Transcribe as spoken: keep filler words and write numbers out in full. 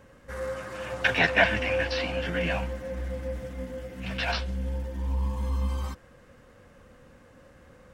Forget everything that seems real. You just